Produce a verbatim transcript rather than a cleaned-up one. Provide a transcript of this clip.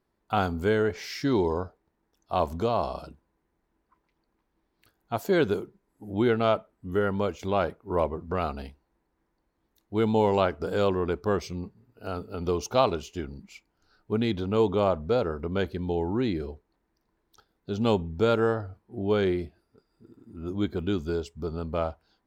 I'm very sure of God. I fear that we're not very much like Robert Browning. We're more like the elderly person and, and those college students. We need to know God better to make him more real. There's no better way that we could do this than by